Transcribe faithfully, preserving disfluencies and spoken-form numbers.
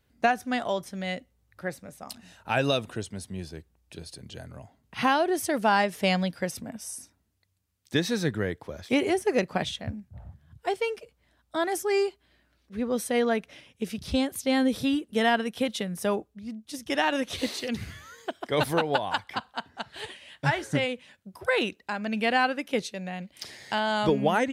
That's my ultimate Christmas song. I love Christmas music just in general. How to survive family Christmas? This is a great question. It is a good question. I think, honestly, people say, like, if you can't stand the heat, get out of the kitchen. So you just get out of the kitchen. Go for a walk. I say, great, I'm going to get out of the kitchen then. Um, but why do